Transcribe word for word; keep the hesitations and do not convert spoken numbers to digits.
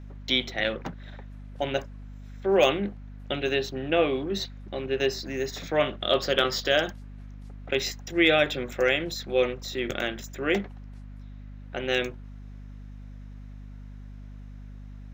detail. On the front, under this nose, under this this front upside down stair, place three item frames, one, two, and three, and then